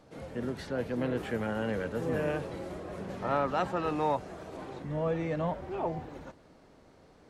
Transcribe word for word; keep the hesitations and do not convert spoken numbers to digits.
It looks like a military man anyway, doesn't yeah. it? Ah, uh, that fella no. No idea, you know? No.